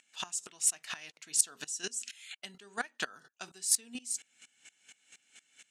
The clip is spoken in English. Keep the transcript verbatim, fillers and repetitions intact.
Hospital Psychiatry Services and director of the SUNY